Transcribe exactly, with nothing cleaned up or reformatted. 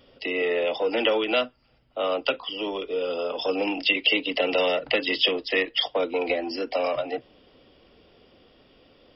the Holland Rawina, Takzu, Holland J K Gitanda, Tajicho, Chopagin Ganzata, and